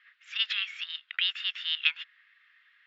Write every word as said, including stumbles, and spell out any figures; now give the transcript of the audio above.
C J C, B T T, and